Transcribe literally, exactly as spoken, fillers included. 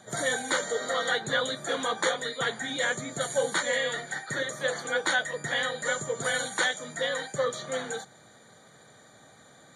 Another one like Nelly, fill my belly like B I G's up, hold down. Clear sets when I type a pound, wrap around, back them down, first string.